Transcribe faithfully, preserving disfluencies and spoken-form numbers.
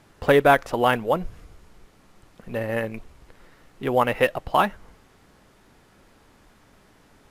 playback to line one, and then you'll want to hit apply.